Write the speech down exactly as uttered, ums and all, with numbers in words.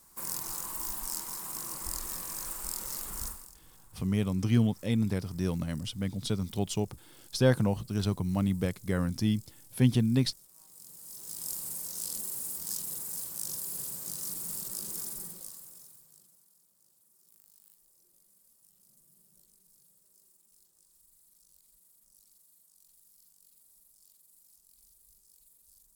Van meer dan driehonderdeenendertig deelnemers. Daar ben ik ontzettend trots op. Sterker nog, er is ook een money back guarantee. Vind je niks...